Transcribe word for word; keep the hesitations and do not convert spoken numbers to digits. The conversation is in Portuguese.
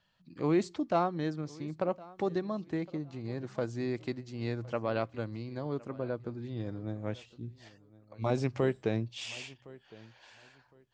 Eu ia estudar mesmo assim para poder manter aquele dinheiro, fazer aquele dinheiro trabalhar para mim, não eu trabalhar pelo dinheiro, né? Eu acho que é o mais importante.